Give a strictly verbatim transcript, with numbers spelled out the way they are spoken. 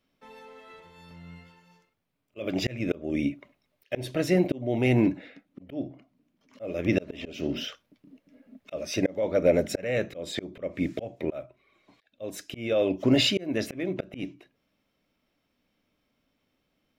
L'Evangeli d'avui ens presenta un moment dur a la vida de Jesús. A la sinagoga de Natzaret, al seu propi poble, els qui el coneixien des de ben petit,